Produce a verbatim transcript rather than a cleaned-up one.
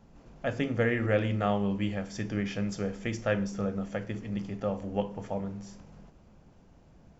I think very rarely now will we have situations where face time is still an effective indicator of work performance.